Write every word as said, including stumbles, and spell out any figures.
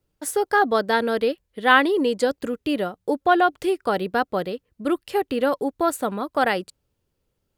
ଅଶୋକାବଦାନ'ରେ ରାଣୀ ନିଜ ତ୍ରୁଟିର ଉପଲବ୍ଧି କରିବା ପରେ ବୃକ୍ଷଟିର ଉପଶମ କରାଇ ।